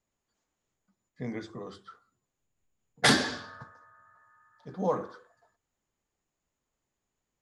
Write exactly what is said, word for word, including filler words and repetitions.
Fingers crossed. It worked.